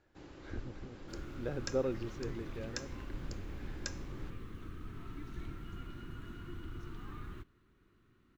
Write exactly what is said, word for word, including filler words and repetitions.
لهالدرجة سهلة كانت؟